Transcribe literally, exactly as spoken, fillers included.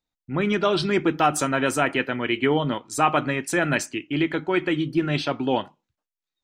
Мы не должны пытаться навязать этому региону западные ценности или какой-то единый шаблон.